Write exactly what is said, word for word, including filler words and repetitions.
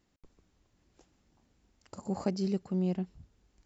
как уходили кумиры